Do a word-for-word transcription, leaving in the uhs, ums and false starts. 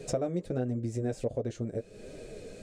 مثلا میتونن این بیزینس رو خودشون